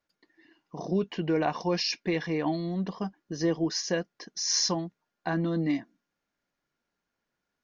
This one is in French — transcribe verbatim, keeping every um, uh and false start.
Route de la Roche Péréandre, zéro sept, cent Annonay